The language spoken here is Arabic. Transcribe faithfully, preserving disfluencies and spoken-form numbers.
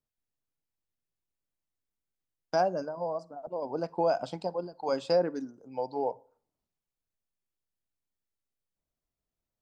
فعلا، لا هو غصب عنه، بقول لك هو عشان كده بقول لك هو شارب الموضوع.